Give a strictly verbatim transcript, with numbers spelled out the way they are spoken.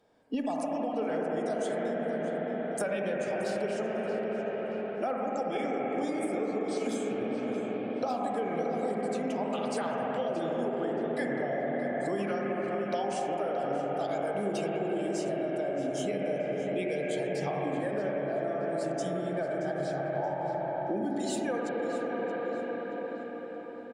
你把这么多的人围在群里，在那边长期的生活，那如果没有规则和秩序，那这个人会经常打架，暴力又会更高。所以呢，当时的大概在六千多年前呢，在李县的那个城墙里面的那些精英呢，就开始想啊，我们必须要。